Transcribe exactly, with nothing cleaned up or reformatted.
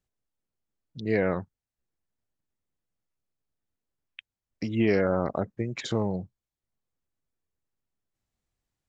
Yeah, yeah, I think so.